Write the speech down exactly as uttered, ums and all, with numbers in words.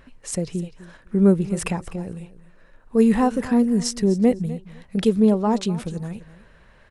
said he, removing his cap politely. "Will you have the kindness to admit me, and give me a lodging for the night?"